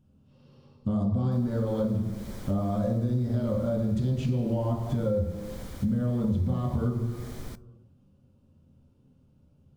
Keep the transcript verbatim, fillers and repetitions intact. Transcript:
uh, by Maryland. Uh, and then you had a, an intentional walk to Maryland's Bopper.